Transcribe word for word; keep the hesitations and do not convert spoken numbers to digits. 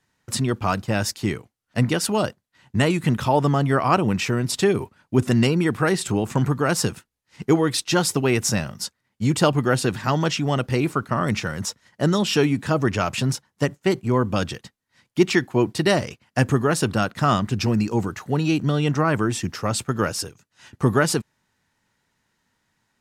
It's in your podcast queue. And guess what? Now you can call them on your auto insurance too with the Name Your Price tool from Progressive. It works just the way it sounds. You tell Progressive how much you want to pay for car insurance, and they'll show you coverage options that fit your budget. Get your quote today at Progressive dot com to join the over twenty-eight million drivers who trust Progressive. Progressive.